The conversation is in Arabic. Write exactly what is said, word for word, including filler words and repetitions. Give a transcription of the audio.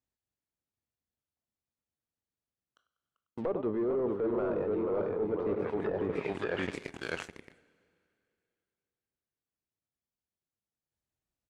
برضه بيقولوا فيلم يعني اوفر ريتد في الاخر.